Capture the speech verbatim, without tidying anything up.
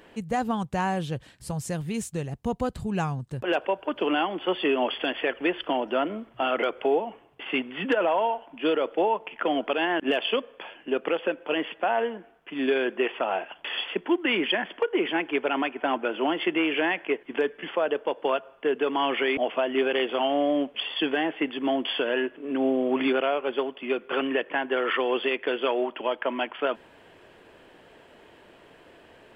davantage son service de la popote roulante. La popote roulante, ça, c'est, c'est un service qu'on donne, un repas. C'est dix dollars du repas qui comprend la soupe, le principal, puis le dessert. C'est pour des gens, c'est pas des gens qui vraiment qui ont besoin, c'est des gens qui ne veulent plus faire de popote, de manger. On fait la livraison, puis souvent c'est du monde seul. Nos livreurs, eux autres, ils prennent le temps de jaser avec eux autres, voir comment que ça